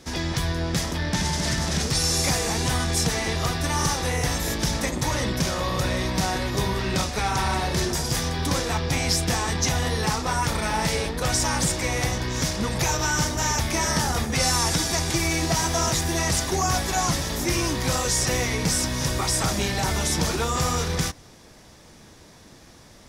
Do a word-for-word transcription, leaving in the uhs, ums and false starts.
Pasa a mi lado su olor.